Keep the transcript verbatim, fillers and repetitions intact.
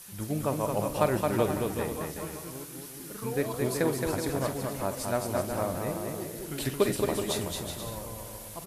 누군가가 어파를 눌렀는데 근데 그 세월이 가지고 나서 다 지나고 난 다음에 길거리에서 마주친 거지.